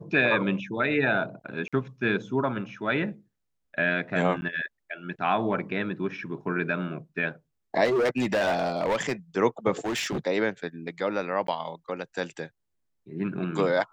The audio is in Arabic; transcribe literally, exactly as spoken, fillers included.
من شوية شفت صورة من شوية. آه، اه كان كان متعور جامد، وشه بيخر دم وبتاع. ايوه يا ابني، ده واخد ركبه في وشه تقريبا في الجوله الرابعه او الجوله الثالثه. يدين أمي.